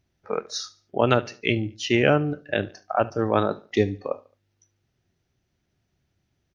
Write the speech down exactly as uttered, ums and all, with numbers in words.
ports. One at Incheon and other one at Gimpo.